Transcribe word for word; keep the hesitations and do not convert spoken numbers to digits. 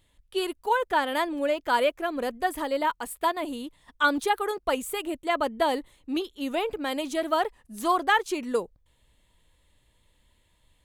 किरकोळ कारणांमुळे कार्यक्रम रद्द झालेला असतानाही आमच्याकडून पैसे घेतल्याबद्दल मी इव्हेंट मॅनेजरवर जोरदार चिडलो.